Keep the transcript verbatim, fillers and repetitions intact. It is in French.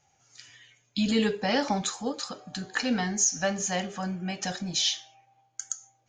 Il est le père, entre autres, de Clemens Wenzel von Metternich.